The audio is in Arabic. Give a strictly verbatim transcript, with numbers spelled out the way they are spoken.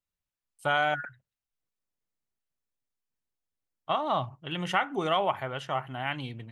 ف اه اللي مش عاجبه يروح يا باشا، احنا يعني